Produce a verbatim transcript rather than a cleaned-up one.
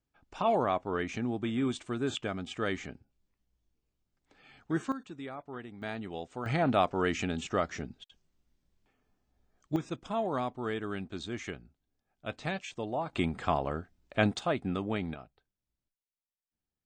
Power operation will be used for this demonstration. Refer to the operating manual for hand operation instructions. With the power operator in position, attach the locking collar and tighten the wing nut.